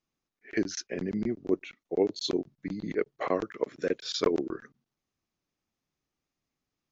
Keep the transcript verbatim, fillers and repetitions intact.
His enemy would also be a part of that soul.